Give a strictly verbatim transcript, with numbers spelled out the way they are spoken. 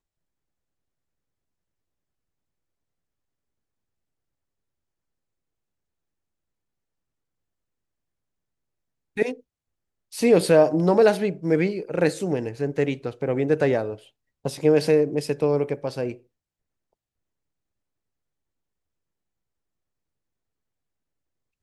Sí, sí, o sea, no me las vi, me vi resúmenes enteritos, pero bien detallados. Así que me sé, me sé todo lo que pasa ahí.